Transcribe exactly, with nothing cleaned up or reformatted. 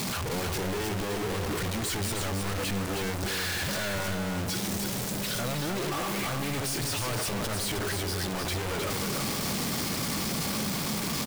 or the label or the producers that I'm working with, and and I'm really, I mean, it's it's hard sometimes to hear criticism altogether.